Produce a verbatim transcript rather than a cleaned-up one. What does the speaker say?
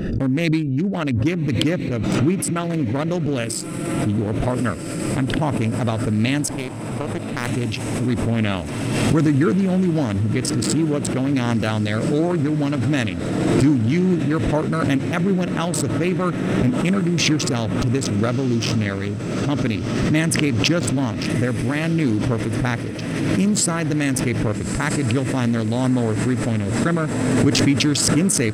Or maybe you want to give the gift of sweet-smelling Grundle bliss to your partner. I'm talking about the Manscaped Perfect Package three point oh. Whether you're the only one who gets to see what's going on down there or you're one of many, do you, your partner, and everyone else a favor and introduce yourself to this revolutionary company. Manscaped just launched their brand new Perfect Package. Inside the Manscaped Perfect Package, you'll find their Lawnmower three point oh trimmer, which features skin-safe